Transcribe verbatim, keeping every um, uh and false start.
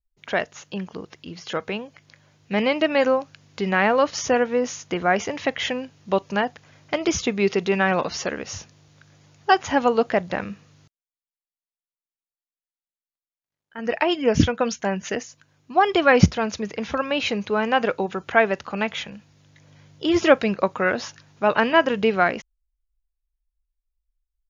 Threats include eavesdropping, man-in-the-middle, denial of service, device infection, botnet, and distributed denial of service. Let's have a look at them. Under ideal circumstances, one device transmits information to another over private connection. Eavesdropping occurs while another device